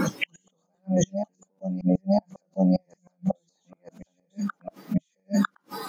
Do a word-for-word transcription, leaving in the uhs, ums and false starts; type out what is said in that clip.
میشه